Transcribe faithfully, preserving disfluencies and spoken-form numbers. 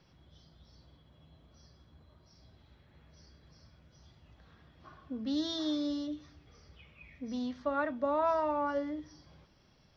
B. B for ball.